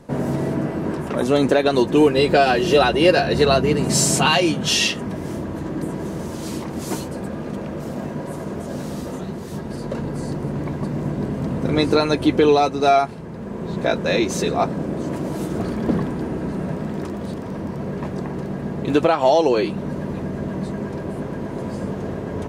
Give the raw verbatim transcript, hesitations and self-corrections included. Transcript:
Mais uma entrega noturna aí com a geladeira, a geladeira Inside. Estamos entrando aqui pelo lado da, acho que é a dez, sei lá. Indo pra Holloway.